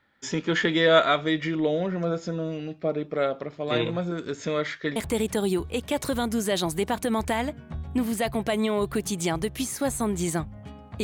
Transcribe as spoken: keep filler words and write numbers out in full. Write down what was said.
Sim, que eu cheguei a, a ver de longe, mas assim, não, não parei pra, pra falar ainda, mas assim, eu acho que... Territoriaux et quatre-vingt-douze agences départementales, nous vous accompagnons au quotidien depuis soixante-dix ans.